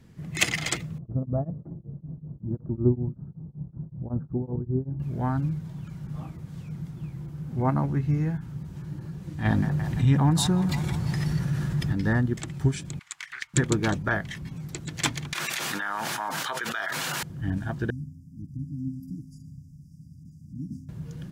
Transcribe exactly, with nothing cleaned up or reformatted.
Back. You have to lose one screw over here, one, one over here, and here also, and then you push paper guard back. Now I'll pop it back, and after that,